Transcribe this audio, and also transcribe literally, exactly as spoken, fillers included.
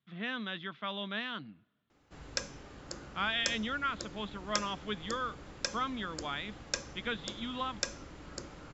him as your fellow man. Uh, and you're not supposed to run off with your from your wife because you love